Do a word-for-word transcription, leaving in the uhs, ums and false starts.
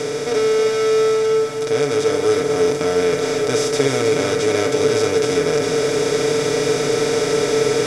This tune, uh, June Apple, is in the key of A.